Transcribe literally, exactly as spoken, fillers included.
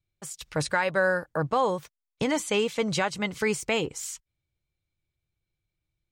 prescriber, or both in a safe and judgment-free space.